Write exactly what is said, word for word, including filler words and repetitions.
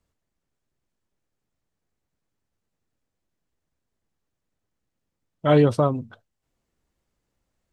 ايوه فاهمك.